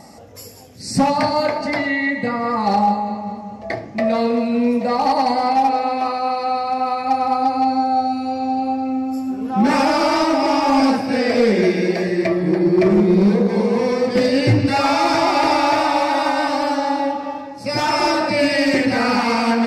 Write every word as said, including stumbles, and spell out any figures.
सच्चिदानंदा नमस्ते गुरु गोविंदा सच्चिदानंदा